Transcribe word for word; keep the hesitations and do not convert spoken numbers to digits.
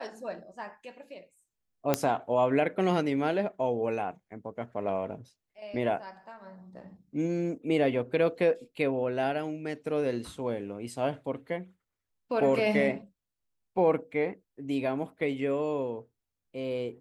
al suelo. O sea, ¿qué prefieres? O sea, o hablar con los animales o volar, en pocas palabras. Mira, Exactamente. mm, mira, yo creo que, que volar a un metro del suelo. ¿Y sabes por qué? Porque, Porque, porque digamos que yo, eh,